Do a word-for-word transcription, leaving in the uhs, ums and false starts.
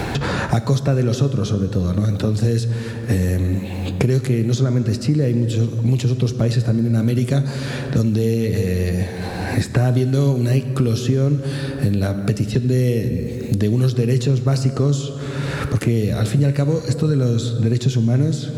a costa de los otros sobre todo, ¿no? Entonces eh, creo que no solamente es Chile, hay muchos, muchos otros países también en América donde eh, está habiendo una eclosión en la petición de, de unos derechos básicos, porque al fin y al cabo esto de los derechos humanos